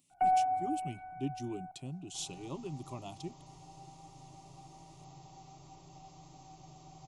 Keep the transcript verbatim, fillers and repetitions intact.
Excuse me, did you intend to sail in the Carnatic?